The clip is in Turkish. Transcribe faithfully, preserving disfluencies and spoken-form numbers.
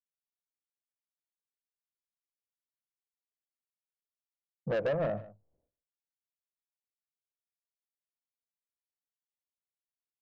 Öyle mi?